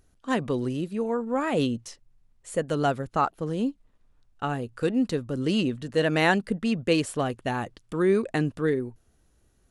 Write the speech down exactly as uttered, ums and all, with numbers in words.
"I believe you're right," said the lover thoughtfully. "I couldn't have believed that a man could be base like that, through and through."